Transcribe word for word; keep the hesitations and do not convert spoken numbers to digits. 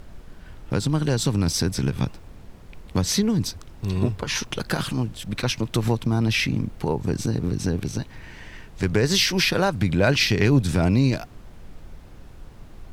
ואז הוא אמר לי, עזוב, נעשה את זה לבד. ועשינו את זה. Mm-hmm. הוא פשוט לקחנו, ביקשנו טובות מאנשים פה וזה וזה וזה. ובאיזשהו שלב, בגלל שאהוד ואני